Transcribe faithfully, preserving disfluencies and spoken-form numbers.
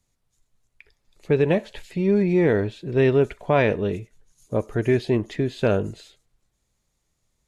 For the next few years they lived quietly, while producing two sons.